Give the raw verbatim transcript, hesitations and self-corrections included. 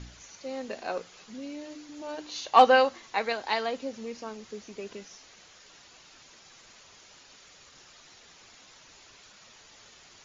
stand out to me as much. Although I really I like his new song with Lucy Dacus.